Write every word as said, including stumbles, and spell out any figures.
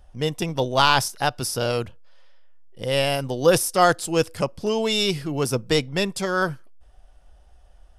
minting the last episode. And the list starts with Kaplooey, who was a big minter.